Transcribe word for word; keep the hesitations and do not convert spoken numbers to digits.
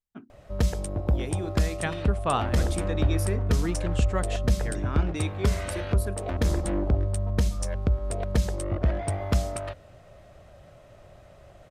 यही होता है Chapter five, अच्छी तरीके से the Reconstruction period. ध्यान देके सिर्फ और सिर्फ